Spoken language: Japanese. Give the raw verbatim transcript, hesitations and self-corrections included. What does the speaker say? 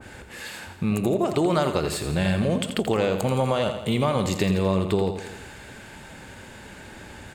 ごがどうなるかですよね。もうちょっとこれこのまま今の時点で終わると